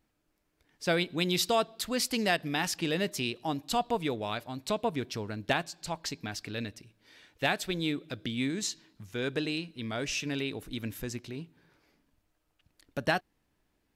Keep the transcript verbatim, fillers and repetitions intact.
So when you start twisting that masculinity on top of your wife, on top of your children, that's toxic masculinity. That's when you abuse verbally, emotionally, or even physically. But that